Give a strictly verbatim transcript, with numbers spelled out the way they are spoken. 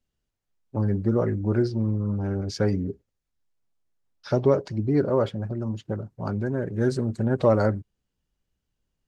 ونديله الجوريزم سيء. خد وقت كبير قوي عشان يحل المشكله، وعندنا جهاز امكانياته على قد.